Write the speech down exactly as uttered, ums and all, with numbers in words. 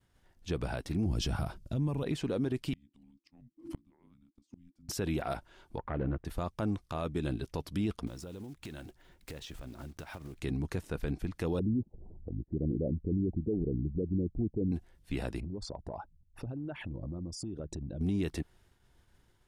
جبهات المواجهة. أما الرئيس الأمريكي سريعة وقال أن اتفاقا قابلا للتطبيق ما زال ممكنا، كاشفا عن تحرك مكثف في الكواليس ومشيرا إلى إمكانية دور لفلاديمير بوتين في هذه الوساطة. فهل نحن أمام صيغة أمنية